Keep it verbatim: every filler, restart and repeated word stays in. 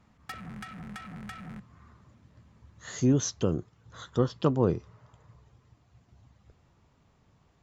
Хьюстон, что с тобой?